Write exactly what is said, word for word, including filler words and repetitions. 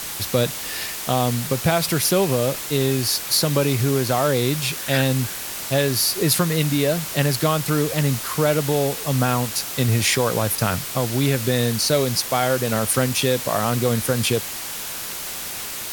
but um, but Pastor Silva is somebody who is our age and has is from India and has gone through an incredible amount in his short lifetime. Uh, we have been so inspired in our friendship, our ongoing friendship.